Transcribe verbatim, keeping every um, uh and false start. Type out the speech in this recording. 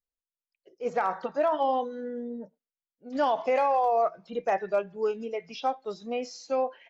Esatto, però mh, no, però ti ripeto, dal duemiladiciotto ho smesso